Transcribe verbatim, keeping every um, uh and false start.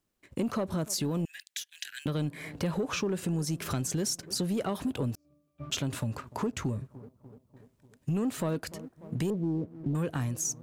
In Kooperation mit unter anderem der Hochschule für Musik Franz Liszt sowie auch mit uns, Deutschlandfunk Kultur. Nun folgt B W null eins.